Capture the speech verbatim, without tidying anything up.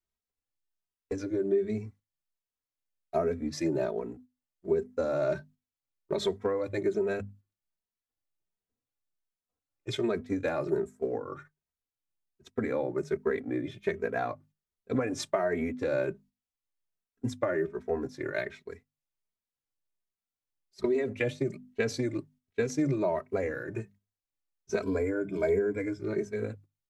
is a good movie. I don't know if you've seen that one with uh, Russell Crowe, I think is in that. It's from like two thousand four. It's pretty old, but it's a great movie. You should check that out. It might inspire you to inspire your performance here, actually. So we have Jesse Jesse Jesse Laird. Is that Laird? Laird, I guess is how you say that.